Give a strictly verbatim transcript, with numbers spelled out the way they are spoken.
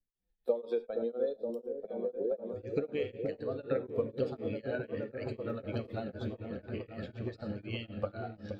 Todos los españoles, todos los españoles. Yo creo que el tema del reconocimiento familiar eh, hay que poner la pica en plan, eso sí que está muy bien para,